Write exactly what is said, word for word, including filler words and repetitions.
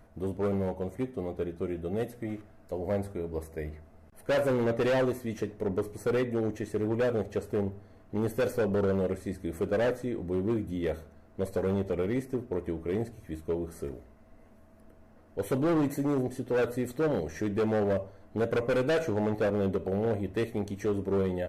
до збройного конфлікту на території Донецької та Луганської областей. Вказані матеріали свідчать про безпосередню участь регулярних частин Міністерства оборони Російської Федерації у бойових діях на стороні терористів проти українських військових сил. Особливий цинізм ситуації в тому, що йде мова не про передачу гуманітарної допомоги, техніки чи озброєння,